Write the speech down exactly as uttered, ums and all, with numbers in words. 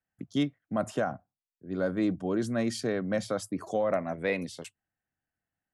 ματιά. Δηλαδή μπορείς να είσαι μέσα στη χώρα να δένεις, ας πούμε,